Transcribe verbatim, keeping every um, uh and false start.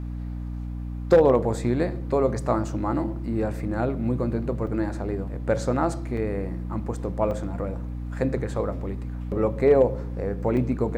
todo lo posible, todo lo que estaba en su mano, y al final muy contento porque no haya salido. Eh, personas que han puesto palos en la rueda, gente que sobra en política. El bloqueo eh, político que